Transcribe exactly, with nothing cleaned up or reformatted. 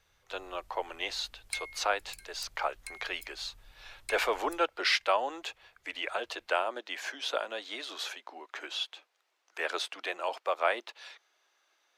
Kommunist zur Zeit des Kalten Krieges, der verwundert bestaunt, wie die alte Dame die Füße einer Jesusfigur küsst. Wärest du denn auch bereit,